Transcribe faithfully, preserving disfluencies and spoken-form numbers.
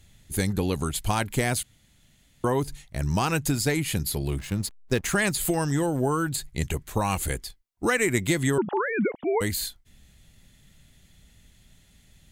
Thing delivers podcast growth and monetization solutions that transform your words into profit. Ready to give your voice?